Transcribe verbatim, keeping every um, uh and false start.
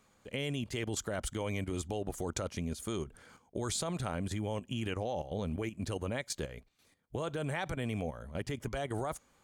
any table scraps going into his bowl before touching his food. Or sometimes he won't eat at all and wait until the next day. Well, it doesn't happen anymore. I take the bag of rough